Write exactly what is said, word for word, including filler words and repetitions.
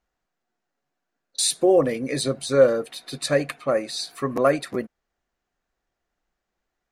Spawning is observed to take place from late winter.